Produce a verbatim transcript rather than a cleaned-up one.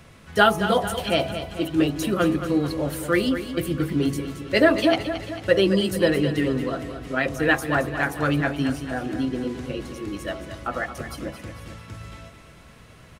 does not care if you make two hundred calls or three if you book a meeting. They don't care, but they need to know that you're doing the work, right? So that's why that's why we have these um, leading indicators and these um, other activity metrics.